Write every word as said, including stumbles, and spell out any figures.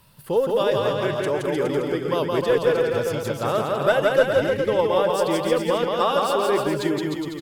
Four by hundred ચોકડી ઓલિમ્પિકમાં વિજય ઝરફ ધસી જતાં અમેરિકન ગીતનો અવાજ સ્ટેડિયમમાં તાર સ્વરે ગુંજી ઉઠ્યો.